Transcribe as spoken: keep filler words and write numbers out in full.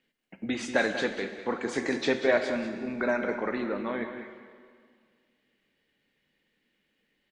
visitar el Chepe, porque sé que el Chepe hace un, un gran recorrido, ¿no?